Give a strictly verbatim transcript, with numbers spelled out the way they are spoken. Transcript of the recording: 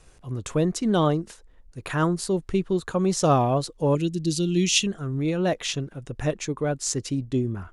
On the twenty-ninth, the Council of People's Commissars ordered the dissolution and re-election of the Petrograd City Duma.